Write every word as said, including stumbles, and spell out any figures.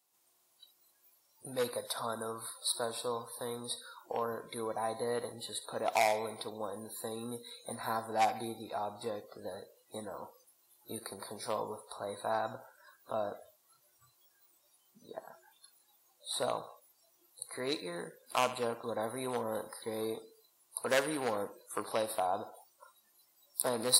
make a ton of special things, or do what I did and just put it all into one thing and have that be the object that, you know, you can control with PlayFab. But yeah, so create your object, whatever you want, create whatever you want for PlayFab, and this